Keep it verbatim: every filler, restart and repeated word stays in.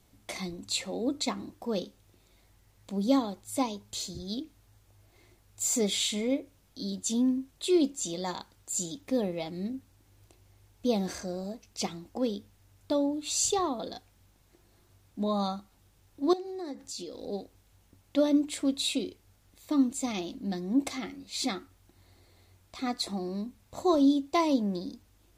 恳求掌柜不要再提。此时已经聚集了几个人，便和掌柜都笑了。我温了酒，端出去放在门槛上，他从破衣袋里